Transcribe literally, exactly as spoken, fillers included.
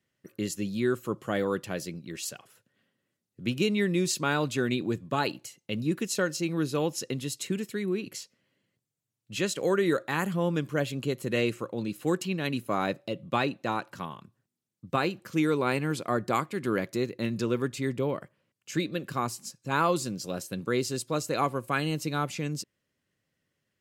is the year for prioritizing yourself. Begin your new smile journey with Byte, and you could start seeing results in just two to three weeks. Just order your at-home impression kit today for only fourteen ninety-five at byte dot com. Byte clear liners are doctor-directed and delivered to your door. Treatment costs thousands less than braces, plus they offer financing options.